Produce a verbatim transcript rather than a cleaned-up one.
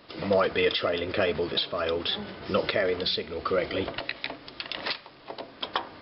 Might be a trailing cable that's failed, not carrying the signal correctly.